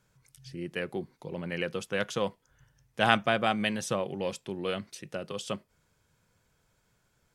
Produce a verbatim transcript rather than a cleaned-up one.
Siitä joku kolme neljätoista jaksoa tähän päivään mennessä on ulos tullut, ja sitä tuossa